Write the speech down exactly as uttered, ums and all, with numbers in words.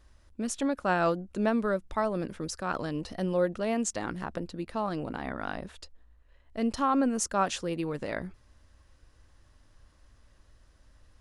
Mister MacLeod, the Member of Parliament from Scotland, and Lord Lansdowne happened to be calling when I arrived. And Tom and the Scotch lady were there.